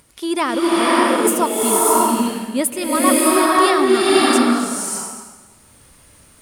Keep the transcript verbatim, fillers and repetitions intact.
किराहरू हेर्नै सक्दिनँ। यसले मलाई उल्टी आउन पुग्छ।